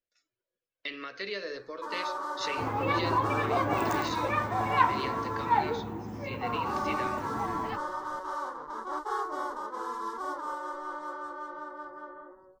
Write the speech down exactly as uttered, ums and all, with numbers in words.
En materia de deportes, se incluyen por televisión y mediante cámaras Zinedine Zidane.